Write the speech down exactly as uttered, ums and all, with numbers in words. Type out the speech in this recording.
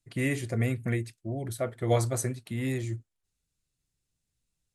Queijo também com leite puro, sabe? Que eu gosto bastante de queijo.